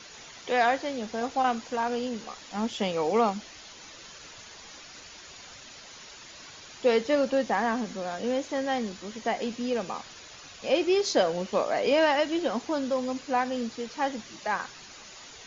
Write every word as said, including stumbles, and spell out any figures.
对，而且你可以换 plugin 嘛，然后省油了。对，这个对咱俩很重要，因为现在你不是在 A B 了吗？你 A B 省无所谓，因为 A B 省混动跟 plugin 其实差距不大。